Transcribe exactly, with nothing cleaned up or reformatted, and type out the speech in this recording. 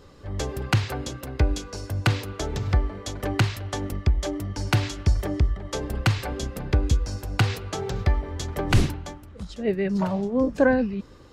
A gente vai ver uma outra vida.